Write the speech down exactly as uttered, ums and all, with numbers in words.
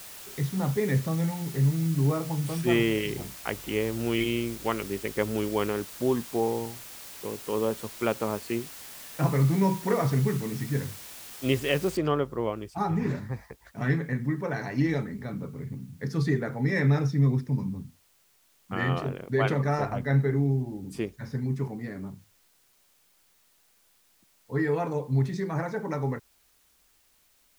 Es una pena estando en un, en un lugar con tanta Sí, riqueza. aquí es muy, bueno, dicen que es muy bueno el pulpo, to- todos esos platos así. Ah, pero tú no pruebas el pulpo ni siquiera. Ni, si- eso sí no lo he probado ni Ah, siquiera. mira. A mí el pulpo a la gallega me encanta, por ejemplo. Eso sí, la comida de mar sí me gusta un montón. De Ah, hecho, vale. de hecho Bueno, pues acá, acá aquí, en Perú sí. se hace mucho comida de mar. Oye, Eduardo, muchísimas gracias por la conversación.